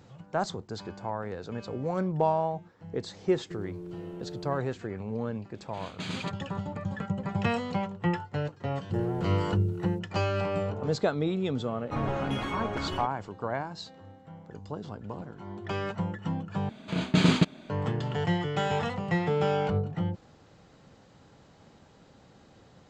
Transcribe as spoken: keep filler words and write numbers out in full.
That's what this guitar is. I mean, it's a one ball, it's history. It's guitar history in one guitar. I mean, it's got mediums on it, and the height is high for grass, but it plays like butter.